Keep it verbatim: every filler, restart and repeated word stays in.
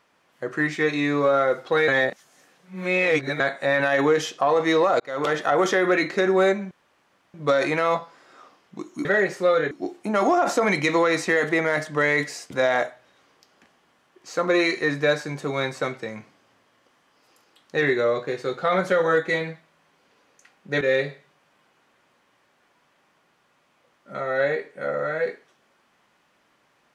I appreciate you uh, playing me, and I, and I wish all of you luck. I wish I wish everybody could win, but you know, we're very slow to. You know, we'll have so many giveaways here at B M X Breaks that somebody is destined to win something. There we go. Okay, so comments are working. Day. All right, all right.